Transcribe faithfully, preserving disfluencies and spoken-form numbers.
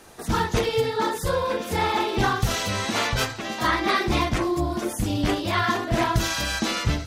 Skoczyło słońce już, Pana nebu sija broń.